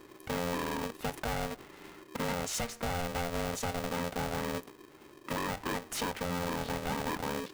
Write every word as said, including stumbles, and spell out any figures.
fifth grade, uh, sixth grade, there was a little program, uh, uh, two programs like that, that one,